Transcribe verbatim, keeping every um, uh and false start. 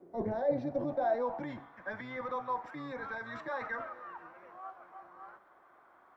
Ook hij zit er goed bij op drie. En wie hebben we dan op vier? Dus even eens kijken.